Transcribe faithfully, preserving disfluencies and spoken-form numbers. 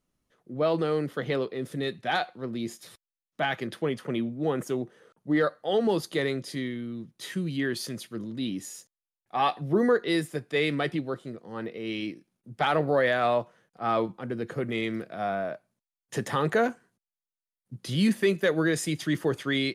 well known for Halo Infinite. That released back in twenty twenty-one, so we are almost getting to two years since release. Uh, rumor is that they might be working on a battle royale uh, under the codename uh, Tatanka. Do you think that we're going to see three forty-three